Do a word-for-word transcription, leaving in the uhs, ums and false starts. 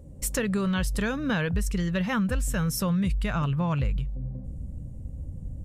Minister Gunnar Strömmer beskriver händelsen som mycket allvarlig.